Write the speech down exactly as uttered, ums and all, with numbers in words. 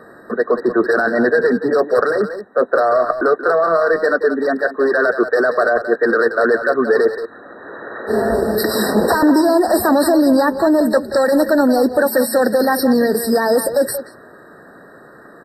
de constitucional. En ese sentido, por ley, los, traba los trabajadores ya no tendrían que acudir a la tutela para que se les restablezca sus derechos. También estamos en línea con el doctor en Economía y profesor de las universidades ex